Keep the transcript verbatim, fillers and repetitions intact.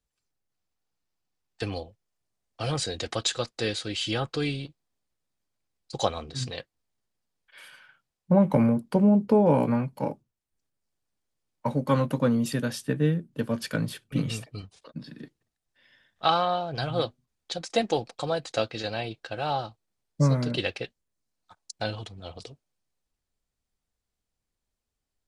でも、あれなんですね、デパ地下ってそういう日雇いとかなんですね。なんかもともとはなんか他のとこに店出してでデパ地下に出うんう品してるんうん。感じで。ああ、なるほど。ちゃんと店舗を構えてたわけじゃないから、そのはい。時だけ。なるほど、なるほど。